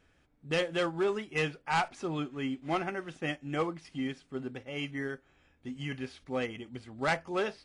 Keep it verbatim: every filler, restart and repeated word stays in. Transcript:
There, there really is absolutely one hundred percent no excuse for the behavior that you displayed. It was reckless.